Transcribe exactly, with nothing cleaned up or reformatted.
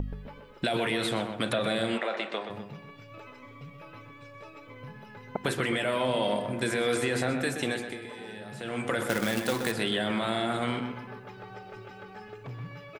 Laborioso, me tardé un ratito. Pues primero, desde dos días antes tienes que hacer un prefermento que se llama